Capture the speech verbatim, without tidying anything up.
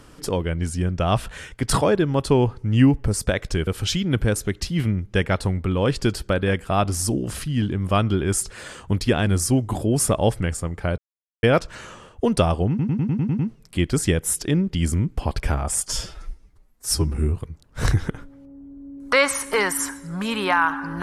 organisieren darf, getreu dem Motto New Perspective, verschiedene Perspektiven der Gattung beleuchtet, bei der gerade so viel im Wandel ist und die eine so große Aufmerksamkeit wert. Und darum geht es jetzt in diesem Podcast zum Hören. This is Media